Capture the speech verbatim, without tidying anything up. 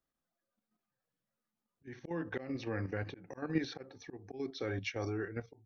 Before guns were invented, armies had to throw bullets at each other, and if a